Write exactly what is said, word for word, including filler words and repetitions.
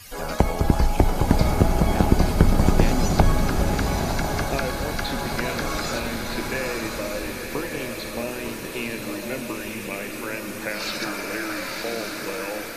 Bringing to mind and remembering my friend Pastor Larry Caldwell.